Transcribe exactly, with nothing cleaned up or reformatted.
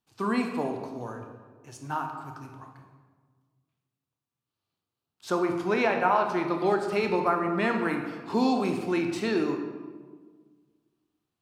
threefold cord is not quickly broken. So we flee idolatry at the Lord's table by remembering who we flee to